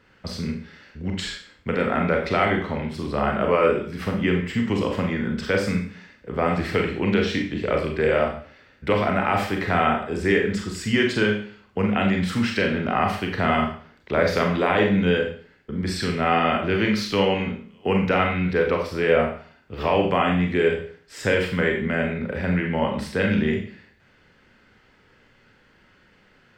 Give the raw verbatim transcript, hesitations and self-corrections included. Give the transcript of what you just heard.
gut miteinander klargekommen zu sein, aber sie von ihrem Typus, auch von ihren Interessen, waren sie völlig unterschiedlich. Also der doch an Afrika sehr interessierte und an den Zuständen in Afrika gleichsam leidende Missionar Livingstone und dann der doch sehr raubeinige Self-Made Man Henry Morton Stanley.